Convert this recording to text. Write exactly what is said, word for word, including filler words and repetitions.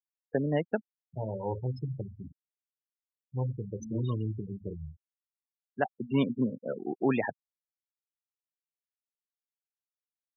انت مين هيكسب؟ اه هو خمسين خمسين، ممكن برشلونة وممكن انتر. لا اديني اديني قول لي حتى.